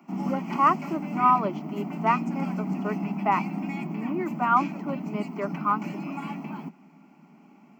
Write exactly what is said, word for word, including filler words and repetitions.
To have to acknowledge the exactness of certain facts, then you're bound to admit their consequences.